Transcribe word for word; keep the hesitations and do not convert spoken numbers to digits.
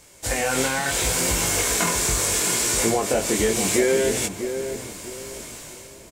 pan there. You want that to get good. good.